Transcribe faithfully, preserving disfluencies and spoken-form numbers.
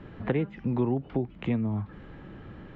смотреть группу кино